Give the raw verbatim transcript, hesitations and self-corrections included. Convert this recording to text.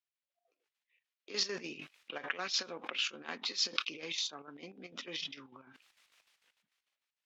És a dir, la classe del personatge s'adquireix solament mentre es juga.